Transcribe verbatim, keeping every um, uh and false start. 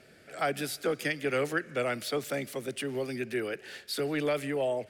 I just still can't get over it, but I'm so thankful that you're willing to do it. So we love you all.